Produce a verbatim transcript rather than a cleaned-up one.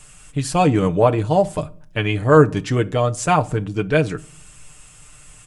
He saw you in Wadi Halfa, and he heard that you had gone south into the desert.